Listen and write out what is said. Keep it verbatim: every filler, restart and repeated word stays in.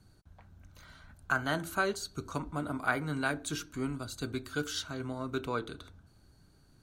Andernfalls bekommt man am eigenen Leib zu spüren, was der Begriff Schallmauer bedeutet.